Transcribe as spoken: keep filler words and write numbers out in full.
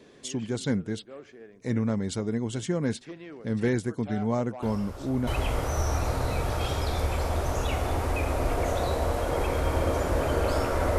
subyacentes en una mesa de negociaciones, en vez de continuar con una...